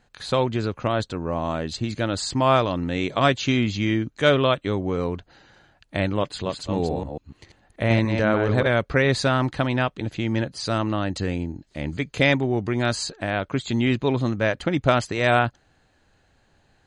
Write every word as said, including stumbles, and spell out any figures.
Soldiers of Christ arise. He's going to smile on me. I choose you. Go light your world. And lots, lots, lots more. more. And, and uh, we'll have our prayer psalm coming up in a few minutes, Psalm nineteen. And Vic Campbell will bring us our Christian News Bulletin about twenty past the hour.